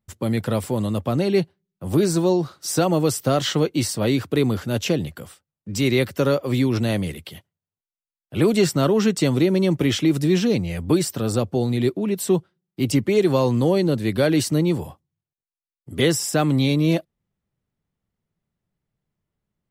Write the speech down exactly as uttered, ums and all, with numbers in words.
по микрофону на панели, вызвал самого старшего из своих прямых начальников, директора в Южной Америке. Люди снаружи тем временем пришли в движение, быстро заполнили улицу и теперь волной надвигались на него. Без сомнения,